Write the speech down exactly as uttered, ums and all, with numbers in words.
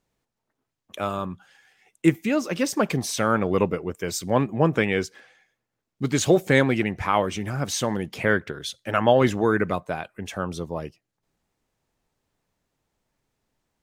Um, it feels, I guess my concern a little bit with this, one, one thing is with this whole family getting powers, you now have so many characters. And I'm always worried about that in terms of like,